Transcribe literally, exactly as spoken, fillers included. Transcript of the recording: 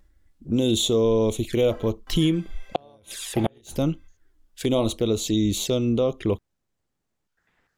Nu så fick vi reda på team finalisten. Finalen spelas i söndag klockan